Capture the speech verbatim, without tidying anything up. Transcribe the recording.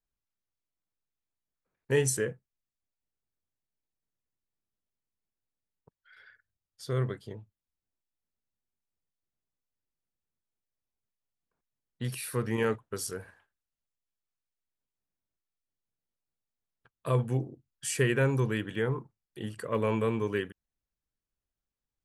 Neyse. Sor bakayım. İlk FIFA Dünya Kupası. Abi bu şeyden dolayı biliyorum. İlk alandan dolayı biliyorum.